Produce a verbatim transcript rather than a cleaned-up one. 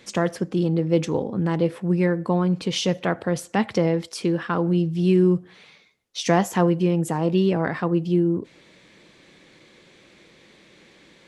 It starts with the individual, and that if we are going to shift our perspective to how we view stress, how we view anxiety, or how we view